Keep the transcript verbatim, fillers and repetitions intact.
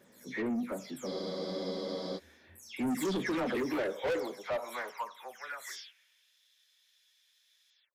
fue un clásico. Incluso fue una película de Hollywood, o sea, no me